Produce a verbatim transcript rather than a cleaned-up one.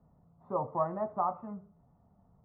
So for our next option,